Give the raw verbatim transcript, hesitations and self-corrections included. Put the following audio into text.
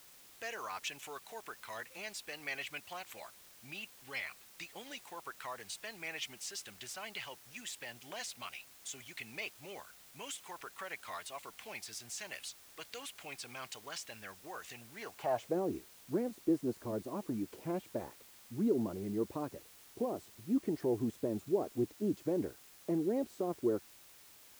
Better option for a corporate card and spend management platform. Meet Ramp, the only corporate card and spend management system designed to help you spend less money so you can make more. Most corporate credit cards offer points as incentives, but those points amount to less than their worth in real cash value. Ramp's business cards offer you cash back, real money in your pocket. Plus, you control who spends what with each vendor. And Ramp software